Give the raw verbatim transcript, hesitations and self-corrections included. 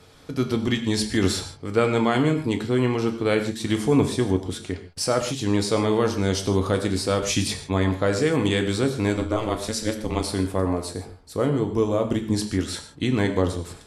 Это Бритни Спирс. В данный момент никто не может подойти к телефону, все в отпуске. Сообщите мне самое важное, что вы хотели сообщить моим хозяевам, я обязательно это дам во все средства массовой информации. С вами была Бритни Спирс и Найк Борзов.